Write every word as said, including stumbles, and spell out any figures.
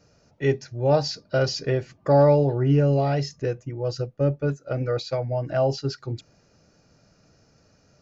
It was as if Carl realized that he was a puppet under someone else's control.